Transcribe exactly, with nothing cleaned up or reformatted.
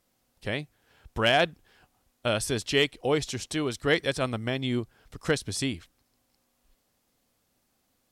Okay? Brad uh, says, Jake, oyster stew is great. That's on the menu for Christmas Eve.